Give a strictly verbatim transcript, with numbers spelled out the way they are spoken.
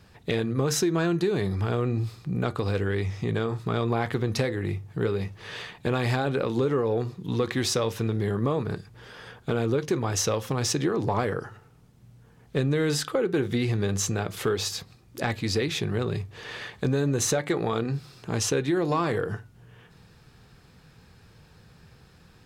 And mostly my own doing, my own knuckleheadery, you know, my own lack of integrity, really. And I had a literal look yourself in the mirror moment. And I looked at myself and I said, you're a liar. And there's quite a bit of vehemence in that first accusation, really. And then the second one, I said, you're a liar.